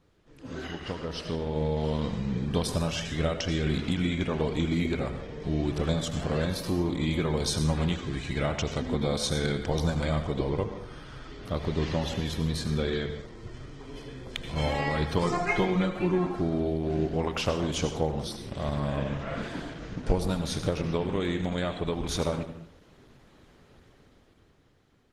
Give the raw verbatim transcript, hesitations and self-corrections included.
Zbog toga što dosta naših igrača je li, ili igralo ili igra u italijanskom prvenstvu i igralo je sa mnogo njihovih igrača, tako da se poznajemo jako dobro. Tako da u tom smislu mislim da je ovaj, to, to u neku ruku olakšavajuća okolnost. A, poznajemo se, kažem, dobro i imamo jako dobru saradnju.